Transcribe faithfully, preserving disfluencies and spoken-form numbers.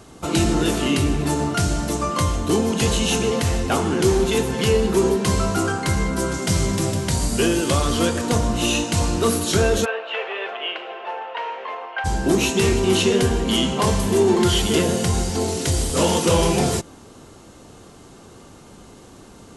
Inny film, tu dzieci śmiech, tam ludzie w biegu. Bywa, że ktoś dostrzeże ciebie w nim. Uśmiechnij się i otwórz je do domu.